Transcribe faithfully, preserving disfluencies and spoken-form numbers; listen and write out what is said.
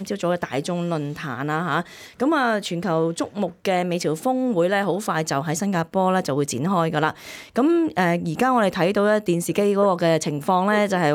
朝早嘅大眾論壇啦嚇，咁啊全球矚目嘅美朝峰會咧，好快就喺新加坡咧就會展開噶啦。咁誒而家我哋睇到咧電視機嗰個嘅情況咧，就係